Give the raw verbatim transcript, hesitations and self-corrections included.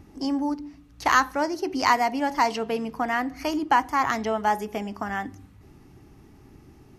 این بود که افرادی که بی‌ادبی را تجربه می‌کنند خیلی بدتر انجام وظیفه می‌کنند.